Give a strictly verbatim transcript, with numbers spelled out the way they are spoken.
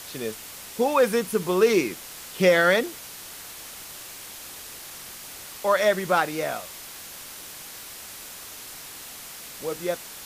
is, who is it to believe? Karen or everybody else? Well, if you have